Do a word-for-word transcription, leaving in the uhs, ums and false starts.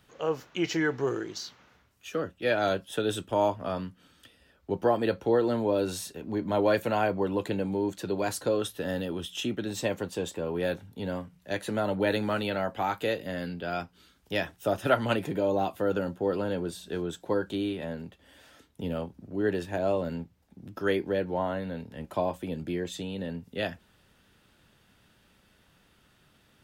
of each of your breweries. Sure. Yeah. Uh, so this is Paul. Um, what brought me to Portland was we, my wife and I were looking to move to the West Coast, and it was cheaper than San Francisco. We had, you know, X amount of wedding money in our pocket, and uh, yeah, thought that our money could go a lot further in Portland. It was it was quirky and, you know, weird as hell, and great red wine and, and coffee and beer scene, and yeah.